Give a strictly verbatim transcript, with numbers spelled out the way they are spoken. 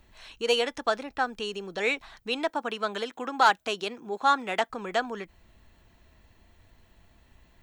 இதையடுத்து பதினெட்டாம் தேதி முதல் விண்ணப்ப படிவங்களில் குடும்ப அட்டை எண், முகாம் நடக்கும் இடம் உள்ளிட்ட